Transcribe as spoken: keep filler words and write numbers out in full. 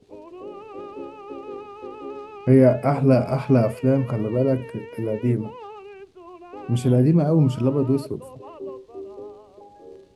هي احلى احلى افلام، خلي بالك القديمه، مش القديمه قوي، مش الابيض واسود.